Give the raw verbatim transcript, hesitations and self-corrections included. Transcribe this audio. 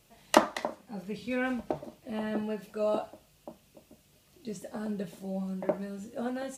of the Huron, and we've got just under four hundred mils. Oh no, it's